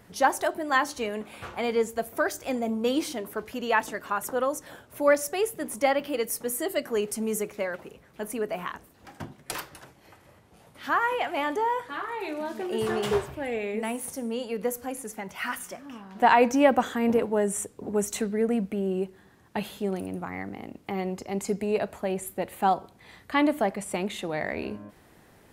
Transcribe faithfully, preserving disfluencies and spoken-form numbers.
Just opened last June, and it is the first in the nation for pediatric hospitals for a space that's dedicated specifically to music therapy. Let's see what they have. Hi, Amanda. Hi, welcome Amy. to Sophie's Place. Nice to meet you. This place is fantastic. Yeah. The idea behind it was, was to really be a healing environment and, and to be a place that felt kind of like a sanctuary.